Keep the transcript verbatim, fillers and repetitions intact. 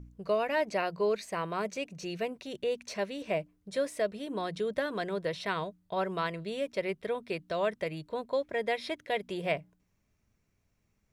गौड़ा जागोर सामाजिक जीवन की एक छवि है जो सभी मौजूदा मनोदशाओं और मानवीय चरित्रों के तौर तरीकों को प्रदर्शित करती है।